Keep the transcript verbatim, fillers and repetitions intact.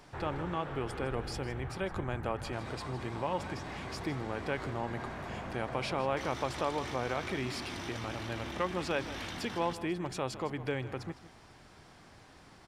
Tā nu atbilst Eiropas Savienības rekomendācijām, kas mudina valstis stimulēt ekonomiku. Tajā pašā laikā pastāvot vairāki riski, piemēram, nevar prognozēt, cik valstī izmaksās Covid deviņpadsmit.